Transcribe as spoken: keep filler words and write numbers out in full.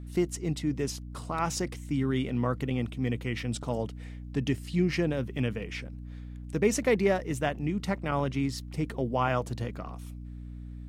fits into this classic theory in marketing and communications called the diffusion of innovation. The basic idea is that new technologies take a while to take off.